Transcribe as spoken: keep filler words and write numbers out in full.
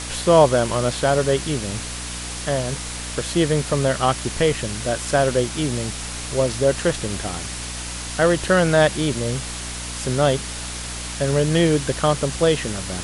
saw them on a Saturday evening, and, perceiving from their occupation that Saturday evening was their trysting time, I returned that evening, se'night, and renewed the contemplation of them.